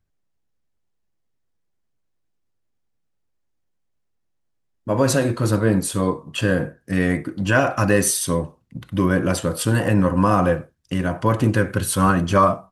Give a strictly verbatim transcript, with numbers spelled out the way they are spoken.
Ma poi sai che cosa penso? Cioè, eh, già adesso, dove la situazione è normale e i rapporti interpersonali già